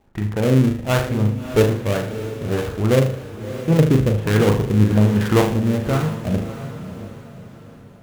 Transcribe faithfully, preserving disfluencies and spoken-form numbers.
תתקיים אייטמן ספציפיי וכו'. אם יש לכם שאלות, אתם מוזמנים לשלוח לנו אותה.